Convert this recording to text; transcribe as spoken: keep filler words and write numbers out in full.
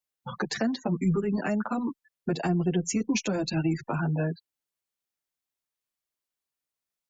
noch getrennt vom übrigen Einkommen, mit einem reduzierten Steuertarif behandelt.